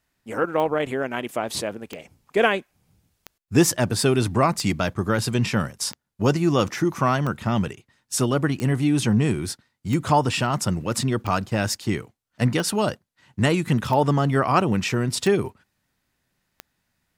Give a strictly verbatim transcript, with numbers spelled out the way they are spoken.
You heard it all right here on ninety-five point seven The Game. Good night. This episode is brought to you by Progressive Insurance. Whether you love true crime or comedy, celebrity interviews or news, you call the shots on what's in your podcast queue. And guess what? Now you can call them on your auto insurance too.